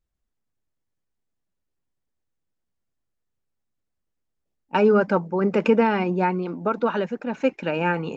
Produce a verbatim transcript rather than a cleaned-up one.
ايوه. طب وانت كده يعني برضو على فكرة فكرة يعني